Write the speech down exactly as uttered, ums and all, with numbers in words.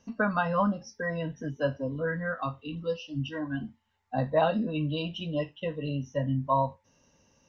From my own experiences as a learner of English and German, I value engaging activities that involve